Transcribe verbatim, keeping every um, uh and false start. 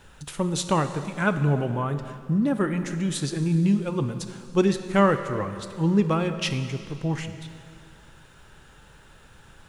from the start that the abnormal mind never introduces any new elements, but is characterized only by a change of proportions.